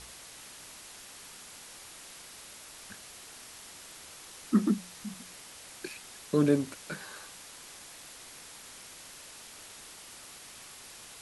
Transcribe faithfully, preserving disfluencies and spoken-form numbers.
قول انت.